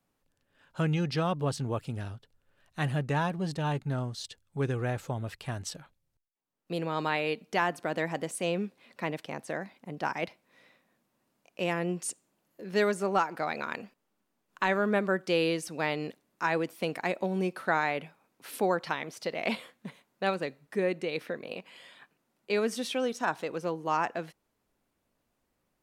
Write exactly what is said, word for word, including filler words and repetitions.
Her new job wasn't working out, and her dad was diagnosed with a rare form of cancer. Meanwhile, my dad's brother had the same kind of cancer and died. And there was a lot going on. I remember days when I would think I only cried four times today. That was a good day for me. It was just really tough. It was a lot of